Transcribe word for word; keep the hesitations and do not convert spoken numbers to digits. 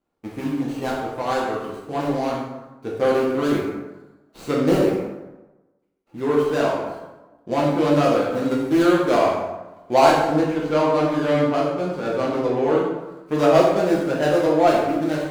Ephesians chapter five, verses twenty-one to thirty-three. Submitting yourselves one to another in the fear of God. Wives, submit yourselves unto your own husbands as unto the Lord. For the husband is the head of the wife, even as